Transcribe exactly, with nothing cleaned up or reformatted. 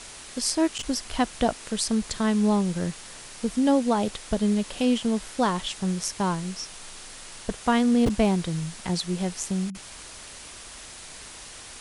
The search was kept up for some time longer, with no light but an occasional flash from the skies, but finally abandoned, as we have seen.